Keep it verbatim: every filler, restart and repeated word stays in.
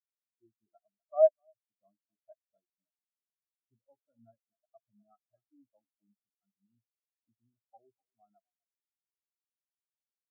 We do that on the site, design full text facing up. You'll also note that the upper mouse has been bolted into underneath, using the holes that line up.